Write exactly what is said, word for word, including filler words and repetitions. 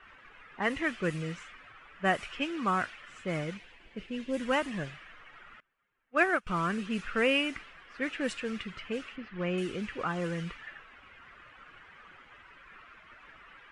and her goodness that King Mark said that he would wed her. Whereupon he prayed Sir Tristram to take his way into Ireland,